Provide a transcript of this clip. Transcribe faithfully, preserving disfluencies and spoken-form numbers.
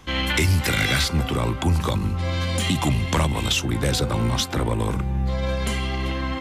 Entra a gas natural punt com i comprova la solidesa del nostre valor.